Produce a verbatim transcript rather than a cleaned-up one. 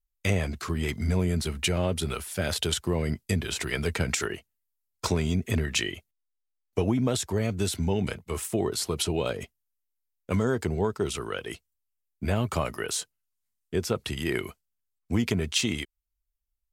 and create millions of jobs in the fastest-growing industry in the country, clean energy. But we must grab this moment before it slips away. American workers are ready. Now, Congress, it's up to you. We can achieve